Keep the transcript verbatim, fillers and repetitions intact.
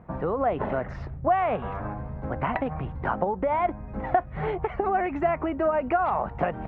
Too late, Toots. Wait! Would that make me double dead? Where exactly do I go? To